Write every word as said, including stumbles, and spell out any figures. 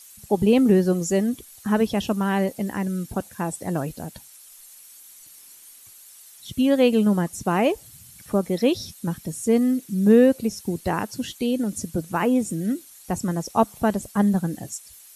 Problemlösung sind, habe ich ja schon mal in einem Podcast erläutert. Spielregel Nummer zwei. Vor Gericht macht es Sinn, möglichst gut dazustehen und zu beweisen, dass man das Opfer des anderen ist.